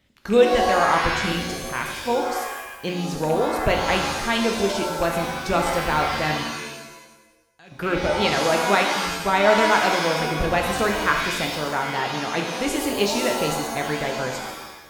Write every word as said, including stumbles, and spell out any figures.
good that there are opportunities to cast folks in these roles, but I kind of wish it wasn't just about them, a group of, you know, like, why why are there not other roles I can play? Why does the story have to center around that? You know, I, this is an issue that faces every diverse